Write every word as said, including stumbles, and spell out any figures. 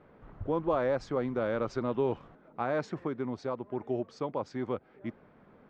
Quando Aécio ainda era senador, Aécio foi denunciado por corrupção passiva e